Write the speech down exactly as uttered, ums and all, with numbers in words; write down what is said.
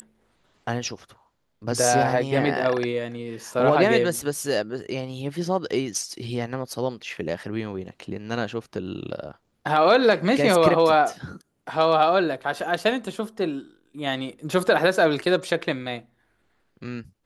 انا شفته بس ده يعني. جامد قوي يعني، هو الصراحة جامد بس جامد. بس بس يعني هي في صد إيه، هي انا ما اتصدمتش في الاخر بيني وبينك لان انا شفت ال هقول لك كان ماشي، هو سكريبتد. هو هو هقول لك عشان عشان انت شفت ال... يعني انت شفت الاحداث قبل كده بشكل ما. امم